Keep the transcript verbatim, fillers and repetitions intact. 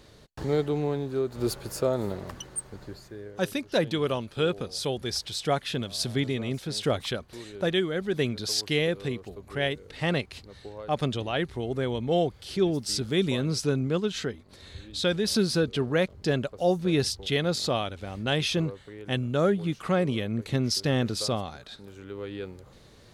I think they do it on purpose, all this destruction of civilian infrastructure. They do everything to scare people, create panic. Up until April, there were more killed civilians than military. So this is a direct and obvious genocide of our nation, and no Ukrainian can stand aside.